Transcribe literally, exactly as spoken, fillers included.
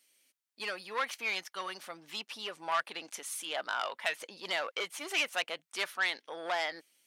you know, your experience going from V P of marketing to C M O, because, you know, it seems like it's like a different lens